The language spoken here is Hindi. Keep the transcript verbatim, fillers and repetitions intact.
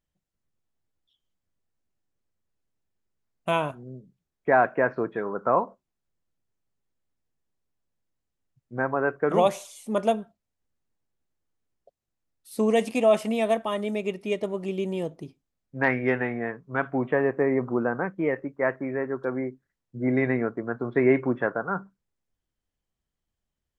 हाँ। हम्म, क्या क्या सोचे हो बताओ। मैं मदद करूं? रोश मतलब सूरज की रोशनी अगर पानी में गिरती है तो वो गीली नहीं होती। नहीं, ये नहीं है। मैं पूछा जैसे ये बोला ना कि ऐसी क्या चीज है जो कभी गीली नहीं होती, मैं तुमसे यही पूछा था ना।